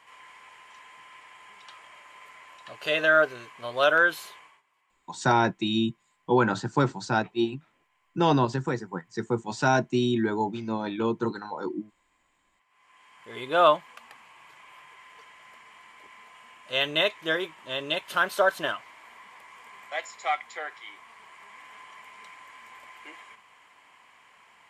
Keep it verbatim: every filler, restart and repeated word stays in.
Okay, there are the, the letters. Fossati, o bueno, se fue Fossati. No, no, se fue, se fue. Se fue Fossati, luego vino el otro que no... Uh. There you go. And Nick, there you, and Nick, time starts now. Let's talk turkey.